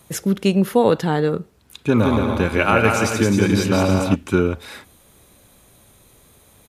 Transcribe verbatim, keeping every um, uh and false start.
ist gut gegen Vorurteile. Genau, der real existierende Islam sieht äh,